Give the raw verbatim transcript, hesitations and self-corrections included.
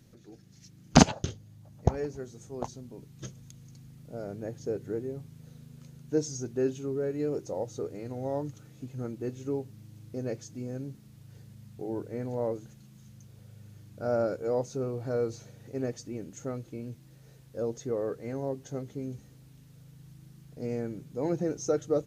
Simple. Anyways, there's the fully assembled uh, NextEdge radio. This is a digital radio. It's also analog. You can run digital, N X D N, or analog. Uh, it also has N X D N trunking, L T R analog trunking, and the only thing that sucks about